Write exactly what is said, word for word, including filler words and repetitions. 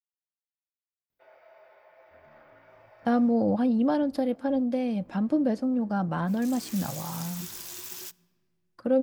나 뭐 한 이만 원짜리 파는데 반품 배송료가 만 얼마씩 나와. 그러면